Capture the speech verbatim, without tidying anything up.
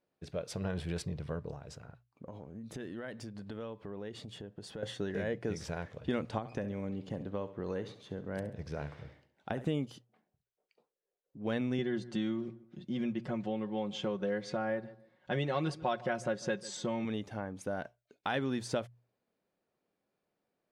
but sometimes we just need to verbalize that. Oh, to, right. To, to develop a relationship, especially, right? Because exactly. if you don't talk to anyone, you can't develop a relationship, right? Exactly. I think when leaders do even become vulnerable and show their side, I mean, on this podcast, I've said so many times that I believe suffering